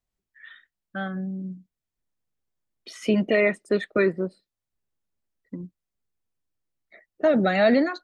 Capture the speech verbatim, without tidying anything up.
Hum, sinta estas coisas. Sim. Tá bem, olha, nós